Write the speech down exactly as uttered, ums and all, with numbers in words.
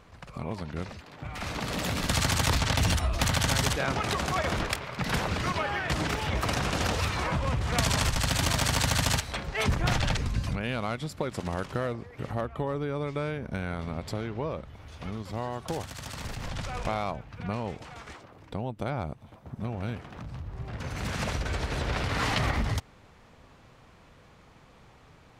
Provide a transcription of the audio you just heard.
That wasn't good. Get down. Man, I just played some hardcore, hardcore the other day, and I tell you what, it was hardcore. Wow, no, don't want that. No way.